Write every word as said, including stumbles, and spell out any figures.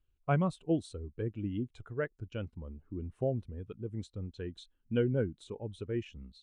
I must also beg leave to correct the gentleman who informed me that Livingstone takes no notes or observations.